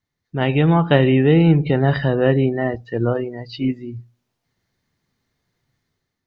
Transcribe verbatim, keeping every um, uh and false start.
مگه ما غریبه‌ایم که نه خبری نه اطلاعی نه چیزی